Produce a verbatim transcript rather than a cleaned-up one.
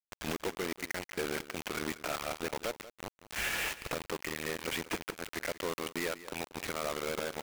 muy poco edificante desde el punto de vista democrático, tanto que los intentos de explicar todos los días cómo funciona la verdadera democracia